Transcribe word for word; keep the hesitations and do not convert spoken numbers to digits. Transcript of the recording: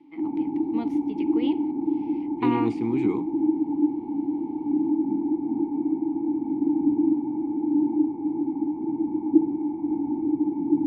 Opět moc ti děkuji. A... Jenom jestli můžu.